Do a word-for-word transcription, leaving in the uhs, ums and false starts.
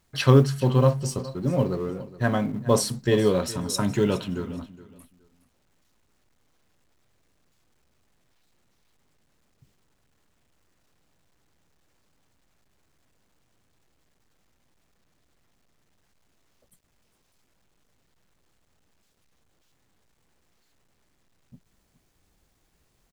Kağıt fotoğraf da satılıyor değil mi orada böyle? Hemen basıp veriyorlar sana. Sanki öyle hatırlıyorum ben.